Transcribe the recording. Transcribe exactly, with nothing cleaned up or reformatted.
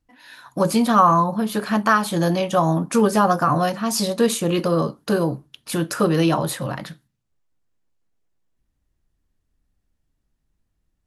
我经常会去看大学的那种助教的岗位，他其实对学历都有都有就特别的要求来着。